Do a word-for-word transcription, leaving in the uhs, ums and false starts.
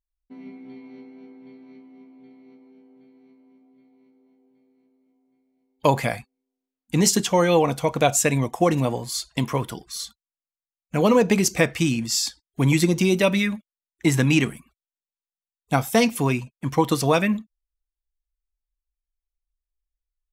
Okay, in this tutorial I want to talk about setting recording levels in Pro Tools. Now, one of my biggest pet peeves when using a D A W is the metering. Now, thankfully, in Pro Tools eleven,